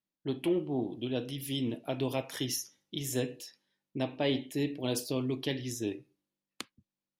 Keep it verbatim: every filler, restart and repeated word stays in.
Le tombeau de la divine adoratrice Iset n'a pas été pour l'instant localisé.